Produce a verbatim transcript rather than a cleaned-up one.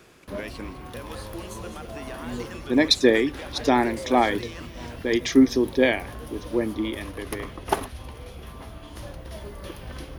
The next day, Stan and Clyde play Truth or Dare with Wendy and Bebe.